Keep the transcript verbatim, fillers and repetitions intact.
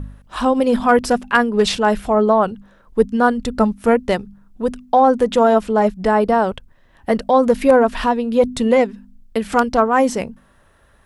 How many hearts of anguish lie forlorn, with none to comfort them, with all the joy of life died out, and all the fear of having yet to live in front arising.